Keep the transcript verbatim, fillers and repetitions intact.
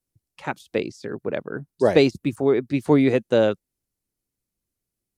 cap space or whatever right. space before before you hit the